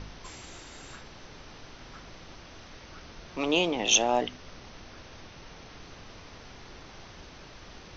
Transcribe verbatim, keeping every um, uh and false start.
Мне не жаль.